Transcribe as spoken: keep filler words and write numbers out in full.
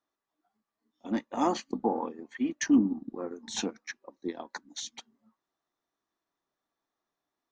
and it asked the boy if he too were in search of the alchemist.